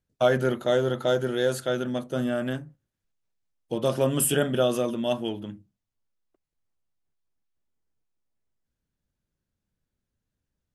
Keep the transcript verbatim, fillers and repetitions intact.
Kaydır kaydır kaydır Reels kaydırmaktan yani. Odaklanma sürem bile azaldı, mahvoldum.